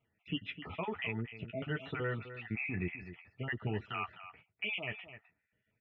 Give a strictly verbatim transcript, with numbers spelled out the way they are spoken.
teach coding to underserved communities. Very cool stuff. And